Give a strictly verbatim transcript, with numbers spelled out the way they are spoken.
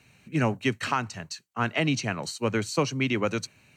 you know, give content on any channels, whether it's social media, whether it's